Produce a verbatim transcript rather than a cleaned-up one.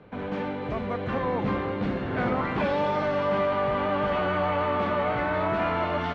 from the cold and a cold.